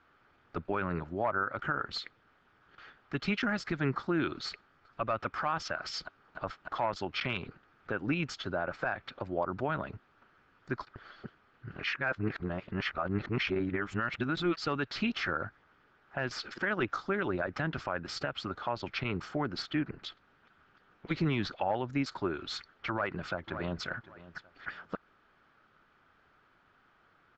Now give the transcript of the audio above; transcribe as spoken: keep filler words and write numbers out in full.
The boiling of water occurs. The teacher has given clues about the process of causal chain that leads to that effect of water boiling. The so the teacher has fairly clearly identified the steps of the causal chain for the student. We can use all of these clues to write an effective answer.